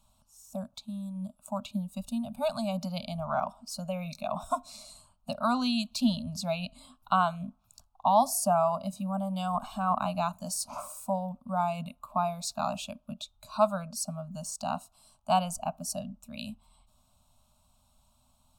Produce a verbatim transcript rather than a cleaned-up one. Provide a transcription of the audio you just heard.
thirteen, fourteen, and fifteen. Apparently I did it in a row, so there you go. The early teens, right? Um, also, if you want to know how I got this full ride choir scholarship, which covered some of this stuff, that is episode three.